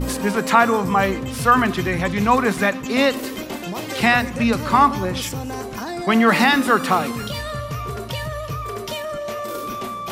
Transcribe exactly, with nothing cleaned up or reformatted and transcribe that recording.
This is the title of my sermon today. Have you noticed that it can't be accomplished when your hands are tied?